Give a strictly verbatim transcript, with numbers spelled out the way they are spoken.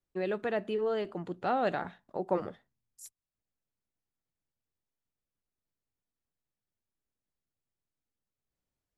nivel operativo de computadora, ¿o cómo?